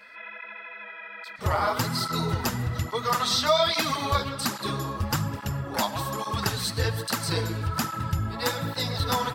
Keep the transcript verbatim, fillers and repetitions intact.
Private school, we're gonna show you what to do. Walk through the steps to take, and everything's gonna